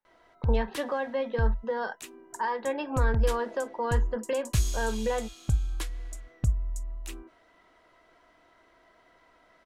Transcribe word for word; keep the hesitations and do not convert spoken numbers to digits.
After garbage of the alternating monthly also causes the play, uh, blood